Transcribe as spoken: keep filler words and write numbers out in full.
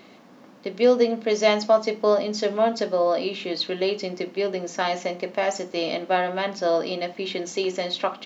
The building presents multiple insurmountable issues relating to building size and capacity, environmental inefficiencies, and structural